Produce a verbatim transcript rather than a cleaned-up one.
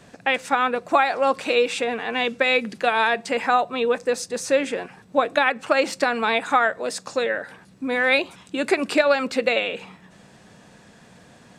I found a quiet location and I begged God to help me with this decision. What God placed on my heart was clear. Mary, you can kill him today.